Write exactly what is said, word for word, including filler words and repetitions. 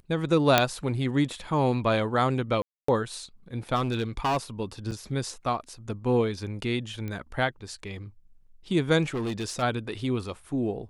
Nevertheless, when he reached home by a roundabout course, and found it impossible to dismiss thoughts of the boys engaged in that practice game, he eventually decided that he was a fool,